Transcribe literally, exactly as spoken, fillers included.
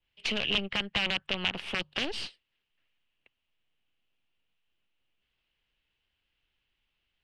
De hecho, le encantaba tomar fotos.